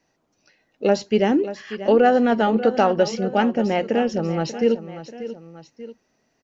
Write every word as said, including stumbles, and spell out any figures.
L'aspirant haurà de nedar un total de cinquanta metres en l'estil